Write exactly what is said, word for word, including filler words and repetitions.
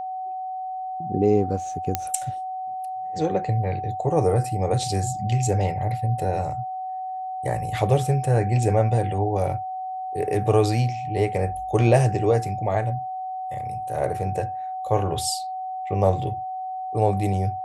ليه بس كده؟ عايز اقول لك ان الكوره دلوقتي ما بقاش زي جيل زمان، عارف انت؟ يعني حضرت انت جيل زمان بقى اللي هو البرازيل اللي هي كانت كلها دلوقتي نجوم عالم. يعني انت عارف انت، كارلوس، رونالدو، رونالدينيو،